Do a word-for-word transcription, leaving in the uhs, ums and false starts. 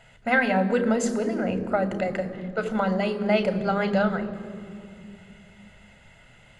"Marry, I would most willingly," cried the beggar, "but for my lame leg and blind eye."